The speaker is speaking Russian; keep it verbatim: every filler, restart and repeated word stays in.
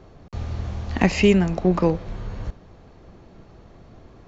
афина гугл